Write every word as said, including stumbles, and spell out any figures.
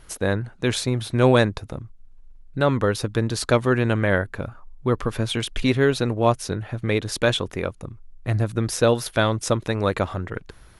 Then, there seems no end to them. Numbers have been discovered in America, where Professors Peters and Watson have made a specialty of them, and have themselves found something like a hundred.